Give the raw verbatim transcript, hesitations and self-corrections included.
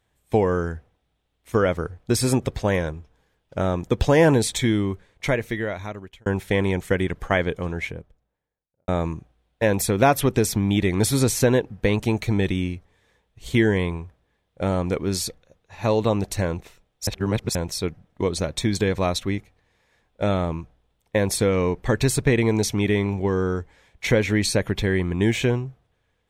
for forever. This isn't the plan. Um, the plan is to try to figure out how to return Fannie and Freddie to private ownership. Um, and so that's what this meeting, this was a Senate Banking Committee hearing um, that was held on the tenth. So what was that, Tuesday of last week? Um, and so participating in this meeting were Treasury Secretary Mnuchin,